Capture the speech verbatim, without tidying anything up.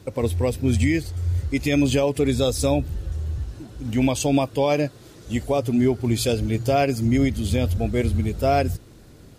para os próximos dias e temos já autorização de uma somatória de quatro mil policiais militares, mil e duzentos bombeiros militares.